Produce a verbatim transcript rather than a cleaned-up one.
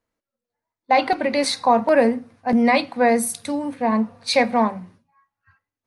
Like a British corporal, a Nyquist two-rank chevron.